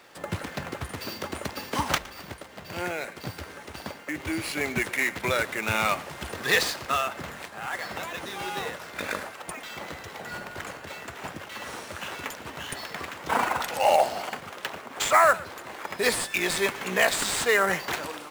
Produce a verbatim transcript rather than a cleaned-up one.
Uh, you do seem to keep blacking out. This, uh, I got nothing to do with this. Oh, sir, this isn't necessary.